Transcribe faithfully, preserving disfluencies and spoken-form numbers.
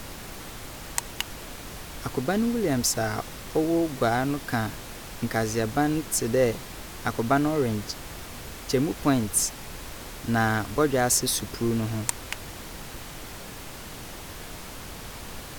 Akɔban Williams a ɔwɔ gua no ka nkazeaban te dɛ Akɔban Orange, Chemu Point na Bɔdwe ase supuru no ho.